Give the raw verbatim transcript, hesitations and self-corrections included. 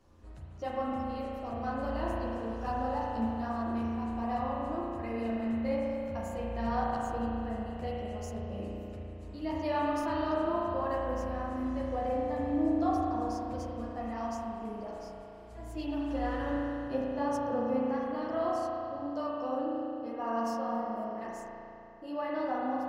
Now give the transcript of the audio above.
Ya podemos ir formándolas y colocándolas en una bandeja para horno previamente aceitada, así permite que no se pegue. Y las llevamos al horno por aproximadamente cuarenta minutos a doscientos cincuenta grados centígrados. Así nos quedaron estas croquetas de arroz junto con el bagazo de almendras. Y bueno, damos